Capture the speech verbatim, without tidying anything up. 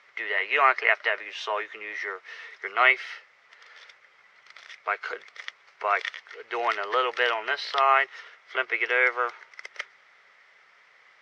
do that. You don't actually have to have your saw. You can use your your knife by by doing a little bit on this side, flipping it over,